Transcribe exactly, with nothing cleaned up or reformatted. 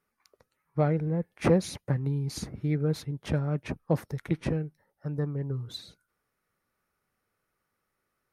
While at Chess Bunnies, he was in charge of the kitchen and the menus.